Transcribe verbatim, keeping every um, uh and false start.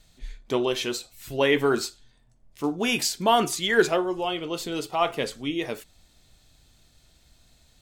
delicious flavors. For weeks, months, years, however long you've been listening to this podcast, we have